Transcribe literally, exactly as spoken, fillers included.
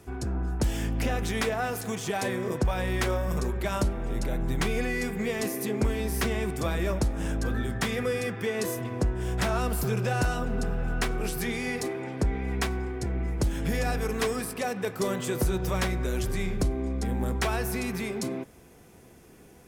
Как же я скучаю по ее рукам, и как дымили вместе мы с ней вдвоем под любимые песни Амстердам. Жди, я вернусь, когда кончатся твои дожди, и мы посидим